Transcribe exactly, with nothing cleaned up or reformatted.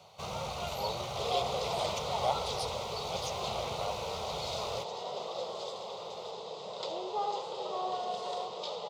before we begin the actual baptism. Let's remember.